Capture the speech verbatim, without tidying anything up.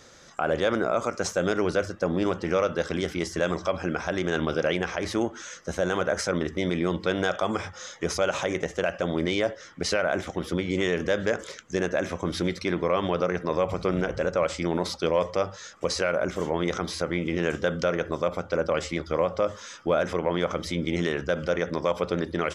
على جانب آخر، تستمر وزارة التموين والتجارة الداخلية في استلام القمح المحلي من المزارعين، حيث تسلمت أكثر من اثنين مليون طن قمح لصالح هيئة السلع التموينية بسعر ألف وخمسمائة جنيه للدبة، زنة ألف وخمسمائة كيلو جرام، ودرجة نظافة ثلاثة وعشرين فاصلة خمسة قيراط، والسعر ألف وأربعمائة وخمسة وسبعين جنيه للدب درجة نظافة ثلاثة وعشرين قيراط، وألف وأربعمائة وخمسين جنيه للدب درجة نظافة اثنين وعشرين